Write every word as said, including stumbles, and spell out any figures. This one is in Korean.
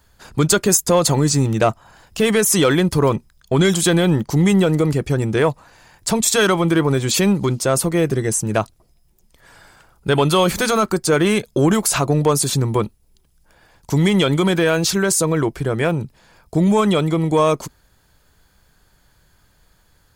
문자캐스터 정의진입니다. 케이비에스 열린토론, 오늘 주제는 국민연금 개편인데요. 청취자 여러분들이 보내주신 문자 소개해드리겠습니다. 네, 먼저 휴대전화 끝자리 오육사공 번 쓰시는 분. 국민연금에 대한 신뢰성을 높이려면 공무원 연금과 구...